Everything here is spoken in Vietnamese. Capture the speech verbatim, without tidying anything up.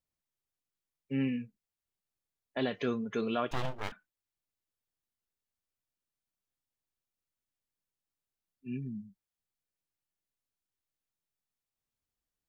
Ừm. Hay là trường trường lo cho luôn hả? Ừm.